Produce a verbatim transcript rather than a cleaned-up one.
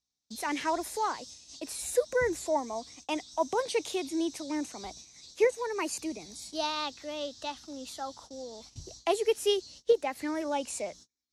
on how to fly. It's super informal, and a bunch of kids need to learn from it. Here's one of my students. Yeah, great. Definitely so cool. As you can see, he definitely likes it.